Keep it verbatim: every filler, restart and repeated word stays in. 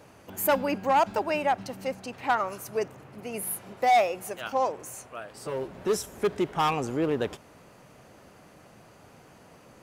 So we brought the weight up to fifty pounds with these bags of yeah. clothes. Right. So this fifty pounds is really the